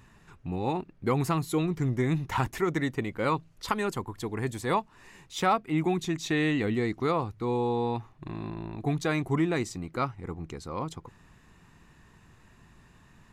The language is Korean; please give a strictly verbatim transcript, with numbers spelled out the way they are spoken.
뭐 명상송 등등 다 틀어드릴 테니까요. 참여 적극적으로 해주세요. 샵 일공칠칠 열려 있고요. 또 음, 공짜인 고릴라 있으니까 여러분께서 적극